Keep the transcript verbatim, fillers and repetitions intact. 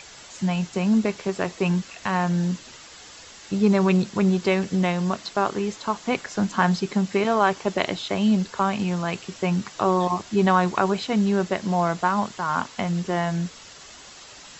fascinating because I think, um, you know, when when you don't know much about these topics, sometimes you can feel like a bit ashamed, can't you? Like you think, oh, you know, I, I wish I knew a bit more about that. And um,